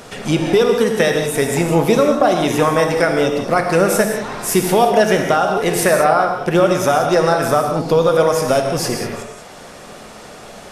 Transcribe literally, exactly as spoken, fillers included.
E pelo critério de ser desenvolvido no país e um medicamento para câncer, se for apresentado, ele será priorizado e analisado com toda a velocidade possível.